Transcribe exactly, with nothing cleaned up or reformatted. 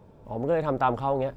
อ๋อมันก็เลยทำตามเขาอย่างเงี้ย